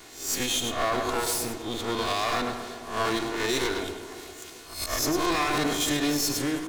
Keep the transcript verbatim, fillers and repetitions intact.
zwischen Baukosten und Honoraren neu regeln. Als Unterlage steht Ihnen zur Verfügung